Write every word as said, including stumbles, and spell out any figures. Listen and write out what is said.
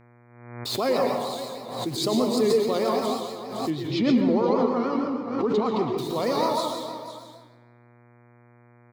Playoffs? Did someone say playoffs? Is Jim Moore around? We're talking playoffs?